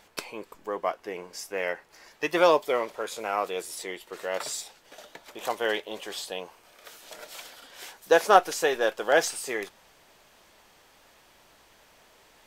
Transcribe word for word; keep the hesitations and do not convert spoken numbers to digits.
tank robot things there. They develop their own personality as the series progresses. Become very interesting. That's not to say that the rest of the series